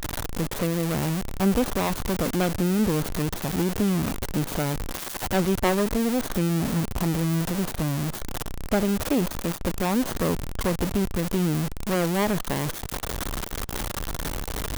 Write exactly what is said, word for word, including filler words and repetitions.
would clear away, and Dick lost it that led me into a space that leads me out, he said, as he followed through the stream that went tumbling into the sands. That increased as the blonde slope toward the deep ravine, where a waterfall